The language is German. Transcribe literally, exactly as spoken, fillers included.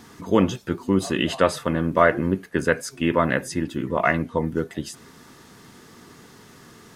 Grund begrüße ich das von den beiden Mitgesetzgebern erzielte Übereinkommen wirklich.